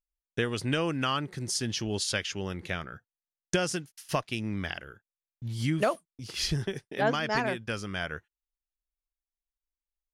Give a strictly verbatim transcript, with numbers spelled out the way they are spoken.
There was no non-consensual sexual encounter. Doesn't fucking matter. You nope. in my matter. opinion, it doesn't matter.